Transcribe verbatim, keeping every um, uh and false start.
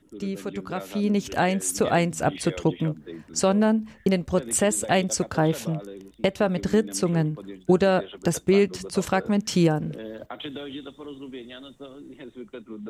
die Fotografie nicht eins zu eins abzudrucken, sondern in den Prozess einzugreifen, etwa mit Ritzungen oder das Bild zu fragmentieren.